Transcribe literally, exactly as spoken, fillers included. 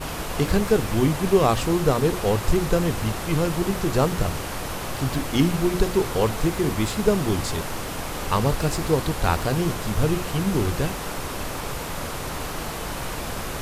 এখানকার বইগুলো আসল দামের অর্ধেক দামে বিক্রি হয় বলেই তো জানতাম, কিন্তু এই বইটা তো অর্ধেকের বেশি দাম বলছে। আমার কাছে তো অত টাকা নেই, কিভাবে কিনবো এটা?